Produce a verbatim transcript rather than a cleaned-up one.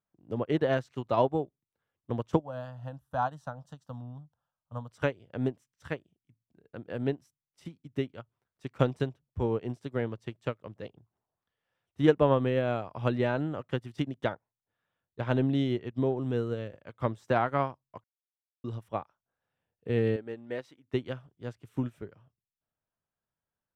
nummer et er at skrive dagbog. Nummer to er at have en færdig sangtekst om ugen. Og nummer tre er mindst, tre, er mindst ti idéer til content på Instagram og TikTok om dagen. Det hjælper mig med at holde hjernen og kreativiteten i gang. Jeg har nemlig et mål med at komme stærkere og ud herfra. Øh, med en masse idéer, jeg skal fuldføre.